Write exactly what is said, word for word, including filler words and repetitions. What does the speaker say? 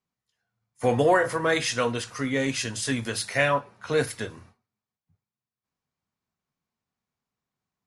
For more information on this creation, see Viscount Clifton.